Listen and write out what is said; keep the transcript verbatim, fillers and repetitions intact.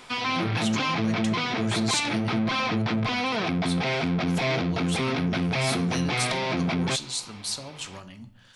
It was drawn by two horses standing with the rollers on the so then instead of the horses themselves running,